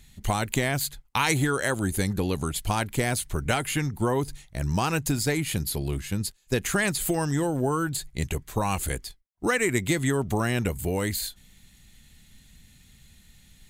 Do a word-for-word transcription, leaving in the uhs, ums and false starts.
podcast? I Hear Everything delivers podcast production, growth, and monetization solutions that transform your words into profit. Ready to give your brand a voice?